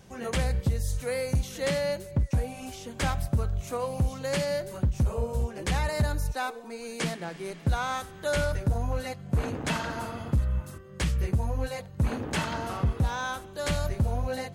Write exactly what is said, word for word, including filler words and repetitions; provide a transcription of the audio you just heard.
No registration, cops patrolling, patrolling. Now they done stop me and I get locked up. They won't let me out. They won't let me out. I'm locked up. They won't let